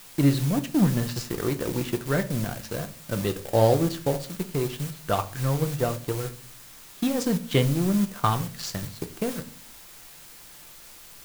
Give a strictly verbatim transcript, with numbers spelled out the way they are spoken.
It is much more necessary that we should recognize that, amid all his falsifications, doctrinal and jocular, he has a genuine comic sense of character.